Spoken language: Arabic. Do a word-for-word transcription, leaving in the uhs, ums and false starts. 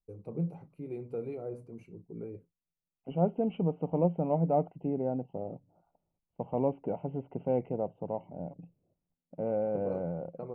طب انت حكي لي، انت ليه عايز تمشي من الكلية؟ مش عايز تمشي، بس خلاص يعني الواحد قعد كتير يعني ف... فخلاص ك- حاسس كفاية كده بصراحة يعني. طب بقى آه... خمس